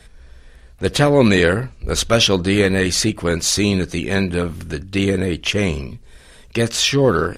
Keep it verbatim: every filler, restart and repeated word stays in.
The telomere, the special D N A sequence seen at the end of the D N A chain, gets shorter